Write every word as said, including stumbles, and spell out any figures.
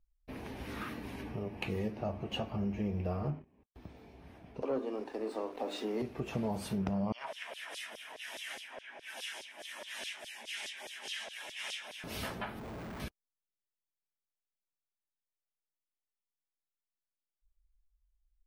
이렇게 다 부착하는 중입니다. 떨어지는 대리석 다시 붙여 넣었습니다.